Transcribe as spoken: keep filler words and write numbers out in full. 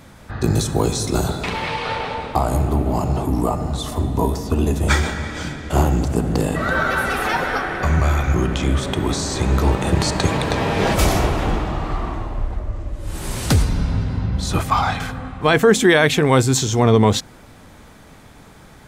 In this wasteland, I am the one who runs from both the living and the dead. A man reduced to a single instinct. Survive. My first reaction was, this is one of the most